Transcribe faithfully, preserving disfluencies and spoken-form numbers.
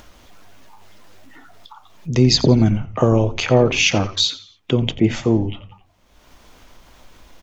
These women are all card sharks, don't be fooled.